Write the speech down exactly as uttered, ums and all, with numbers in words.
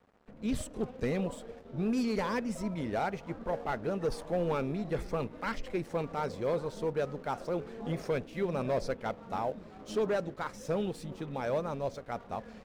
Escutemos milhares e milhares de propagandas com uma mídia fantástica e fantasiosa sobre a educação infantil na nossa capital, sobre a educação no sentido maior na nossa capital.